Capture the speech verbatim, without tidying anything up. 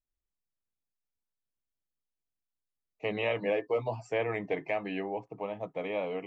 Genial, mira, ahí podemos hacer un intercambio. Yo vos te pones la tarea de ver